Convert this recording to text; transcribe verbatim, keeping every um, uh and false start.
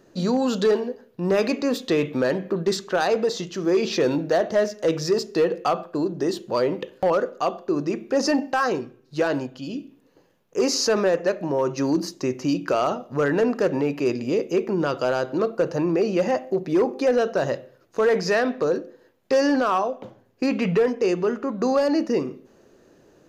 used in negative statement to describe a situation that has existed up to this point or up to the present time, यानी कि इस समय तक मौजूद स्थिति का वर्णन करने के लिए एक नकारात्मक कथन में यह उपयोग किया जाता है। For example, till now he didn't able to do anything.